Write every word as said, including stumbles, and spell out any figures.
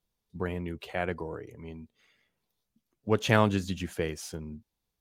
brand new category. I mean, what challenges did you face, and